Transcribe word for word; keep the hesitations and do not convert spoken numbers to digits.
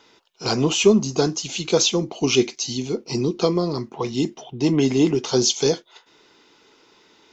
La notion d'identification projective est notamment employée pour démêler le transfert.